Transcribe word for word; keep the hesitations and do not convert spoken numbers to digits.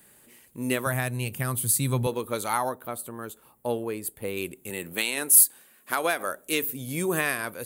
Never had any accounts receivable because our customers always paid in advance. However, if you have a